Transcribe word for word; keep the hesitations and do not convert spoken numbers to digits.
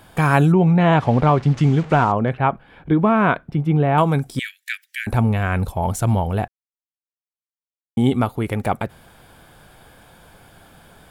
การล่วงหน้าของเราจริงๆหรือเปล่านะครับหรือว่าจริงๆแล้วมันเกี่ยวกับการทำงานของสมองและนี้มาคุยกันกับ